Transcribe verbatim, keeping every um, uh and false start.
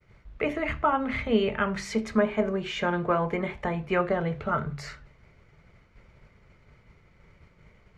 Beth yw'ch barn chi am sut mae heddweision yn gweld unedau diogelu plant?